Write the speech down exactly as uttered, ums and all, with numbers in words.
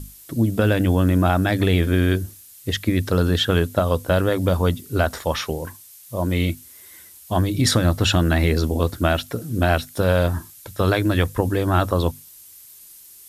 úgy belenyúlni már meglévő és kivitelezés előtt álló tervekbe, hogy lett fasor, ami, ami iszonyatosan nehéz volt, mert, mert tehát a legnagyobb problémát azok